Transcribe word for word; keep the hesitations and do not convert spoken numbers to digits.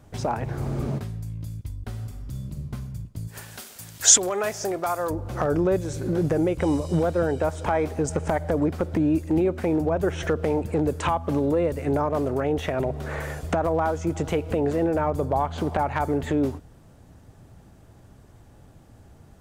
side. So one nice thing about our, our lids that make them weather and dust tight is the fact that we put the neoprene weather stripping in the top of the lid and not on the rain channel. That allows you to take things in and out of the box without having to